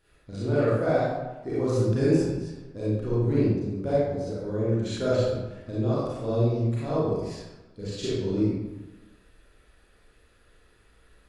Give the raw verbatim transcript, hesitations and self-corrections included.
As a matter of fact, it was the Bensons and Bill Greens and Beckmans that were under discussion, and not the Flying E Cowboys, as Chip believed.